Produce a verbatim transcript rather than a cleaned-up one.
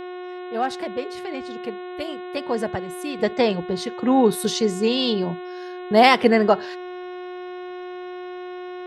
Eu acho que é bem diferente do que... Tem, tem coisa parecida? Tem, o peixe cru, sushizinho, né? Aquele negócio...